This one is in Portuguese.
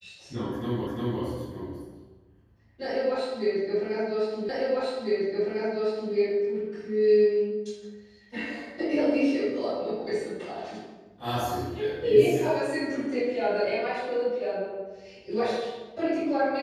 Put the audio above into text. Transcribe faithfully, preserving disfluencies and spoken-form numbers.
Não, não gosto, não gosto, não gosto. Não, eu gosto de ver, eu por acaso gosto de ver, eu gosto de ver, eu por acaso gosto de ver porque ele diz sempre lá uma coisa parva. Ah, sim, é, E isso. acaba sempre por ter piada, é mais pela piada. Eu gosto particularmente